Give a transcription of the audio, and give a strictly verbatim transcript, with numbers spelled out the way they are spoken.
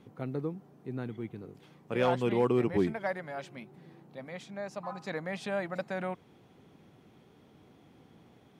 കണ്ടതും ഇന്ന് അനുഭവിക്കുന്നതും. അറിയാവുന്ന ഒരുപാട് പേര് പോയി. രമേശിനെ സംബന്ധിച്ച് രമേശ് ഇവിടുത്തെ ഒരു